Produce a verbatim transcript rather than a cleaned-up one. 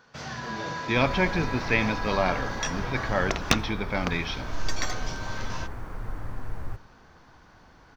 The object is the same as the ladder. Move the cards into the foundation.